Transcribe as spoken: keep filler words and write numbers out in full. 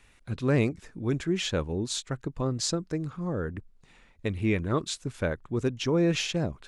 At length Wintry Shevels struck upon something hard, and he announced the fact with a joyous shout.